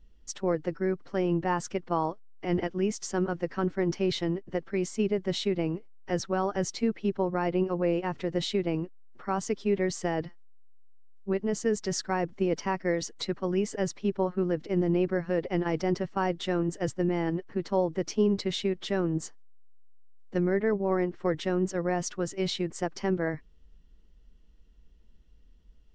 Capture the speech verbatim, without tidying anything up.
toward the group playing basketball, and at least some of the confrontation that preceded the shooting, as well as two people riding away after the shooting, prosecutors said. Witnesses described the attackers to police as people who lived in the neighborhood and identified Jones as the man who told the teen to shoot Jones. The murder warrant for Jones' arrest was issued September